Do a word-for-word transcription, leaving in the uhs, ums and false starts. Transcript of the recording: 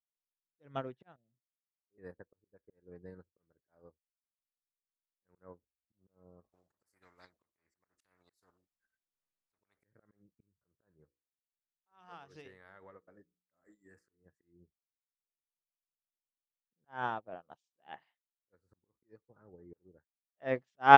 El Maruchan. Y de esta cosita que lo venden en los supermercados, en una, una, como un potecito blanco que dice Maruchan y eso se supone que es ramen instantáneo. Ajá, Cuando le sí. echan agua, lo calienta y eso, y así. Ah, pero no sé. Pero esos son puros fideos con agua y verduras. Exacto.